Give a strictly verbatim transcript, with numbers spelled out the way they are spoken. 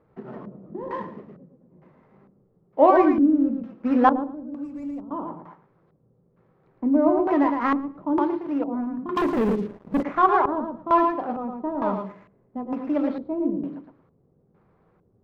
Or indeed, be loved as we really are. And we're all going to act consciously or unconsciously to cover up parts of ourselves that we feel ashamed of.